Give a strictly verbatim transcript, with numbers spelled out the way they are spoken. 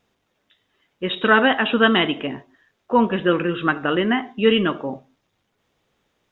Es troba a Sud-amèrica: conques dels rius Magdalena i Orinoco.